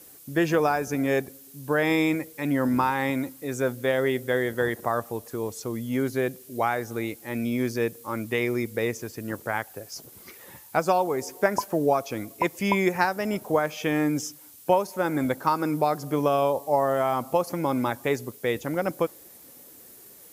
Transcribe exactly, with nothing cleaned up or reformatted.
visualizing it, brain and your mind is a very, very, very powerful tool. So use it wisely and use it on a daily basis in your practice. As always, thanks for watching. If you have any questions, post them in the comment box below or uh, post them on my Facebook page. I'm going to put